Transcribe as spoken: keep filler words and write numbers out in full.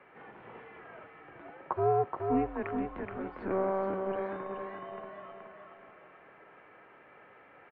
Как вымерли динозавры.